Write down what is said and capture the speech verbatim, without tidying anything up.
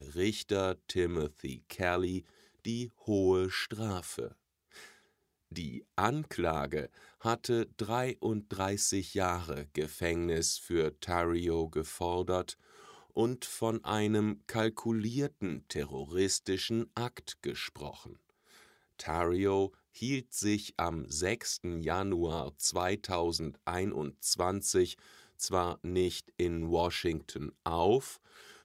Richter Timothy Kelly die hohe Strafe. Die Anklage hatte dreiunddreißig Jahre Gefängnis für Tarrio gefordert und von einem kalkulierten terroristischen Akt gesprochen. Tarrio hielt sich am sechsten Januar zweitausendeinundzwanzig zwar nicht in Washington auf,